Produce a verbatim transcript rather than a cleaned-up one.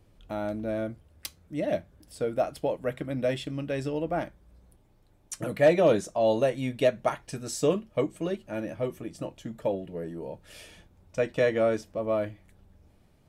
And um, yeah, so that's what Recommendation Monday is all about. Okay, guys, I'll let you get back to the sun, hopefully, and it, hopefully it's not too cold where you are. Take care, guys. Bye-bye.